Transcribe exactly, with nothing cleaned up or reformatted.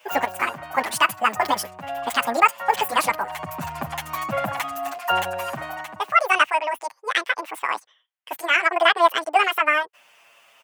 Zukunftsfragen rund um Stadt, Land und Menschen mit Katrin Liebert und Christina Schlottko. Bevor die Sonderfolge losgeht, hier ein paar Infos für euch. Christina, warum begleiten wir jetzt eigentlich die Bürgermeisterwahlen?